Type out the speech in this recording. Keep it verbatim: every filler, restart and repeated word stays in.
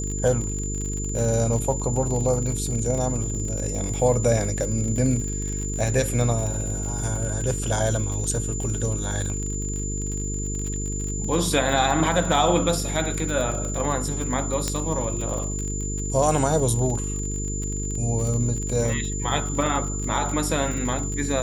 حلو. آه، انا بفكر برضو والله، نفسي من زمان اعمل يعني الحوار ده، يعني كان من ضمن اهدافي ان انا الف العالم او اسافر كل دول العالم. بص احنا اهم حاجه التعاون، بس حاجه كده طالما هنسافر معاك جواز سفر ولا؟ اه انا معايا باسبور ومت. ماشي معاك بقى، معاك مثلا معاك فيزا